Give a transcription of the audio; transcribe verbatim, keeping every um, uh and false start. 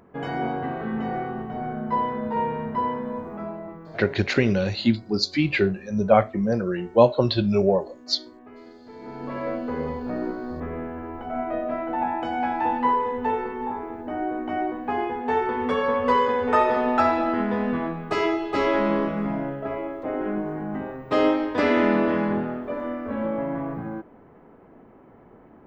After Katrina, he was featured in the documentary Welcome to New Orleans.